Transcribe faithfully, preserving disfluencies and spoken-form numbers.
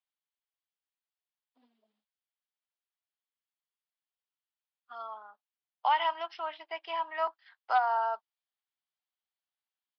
हुँ। हाँ, और हम लोग सोच रहे थे कि हम लोग अ